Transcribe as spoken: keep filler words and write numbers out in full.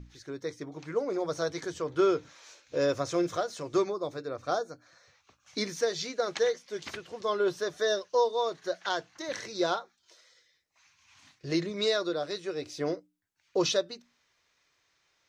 puisque le texte est beaucoup plus long, mais nous on va s'arrêter que sur deux, euh, enfin sur une phrase, sur deux mots en fait de la phrase. Il s'agit d'un texte qui se trouve dans le Sefer Oroth à Techia, les lumières de la résurrection, au chapitre